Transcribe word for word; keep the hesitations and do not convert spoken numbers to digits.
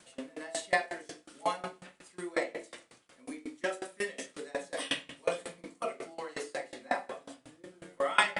And that's chapters one through eight. And we just finished with that section. What a, what a glorious section that was. For I